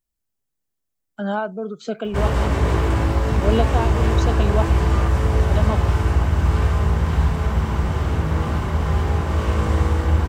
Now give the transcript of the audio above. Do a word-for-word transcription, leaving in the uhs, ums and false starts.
انا قاعد برضو في سكن لوحدي. بقول لك قاعد برضو في سكن لوحدي. سلام.